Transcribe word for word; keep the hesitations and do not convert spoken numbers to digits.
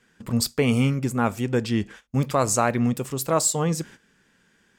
por uns perrengues na vida de muito azar e muitas frustrações.